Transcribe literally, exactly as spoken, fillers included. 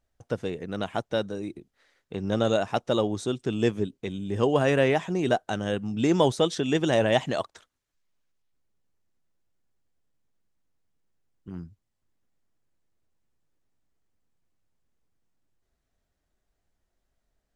حتى في ان انا حتى ده ان انا لا- حتى لو وصلت الليفل اللي هو هيريحني، لا انا ليه ما اوصلش الليفل هيريحني اكتر. مم.